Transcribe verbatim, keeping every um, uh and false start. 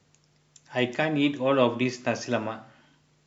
I can't eat all of this Nasi Lemak